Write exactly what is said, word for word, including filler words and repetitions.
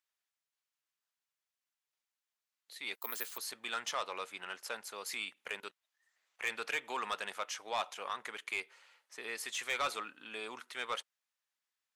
Sì, è come se fosse bilanciato alla fine, nel senso, sì, prendo, prendo tre gol ma te ne faccio quattro, anche perché se, se ci fai caso le ultime partite